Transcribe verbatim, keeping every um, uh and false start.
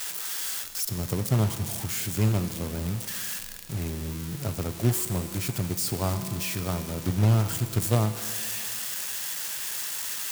זאת אומרת, הרבה פעמים אנחנו חושבים על דברים, אבל הגוף מרגיש אותם בצורה ישירה, והדוגמה הכי טובה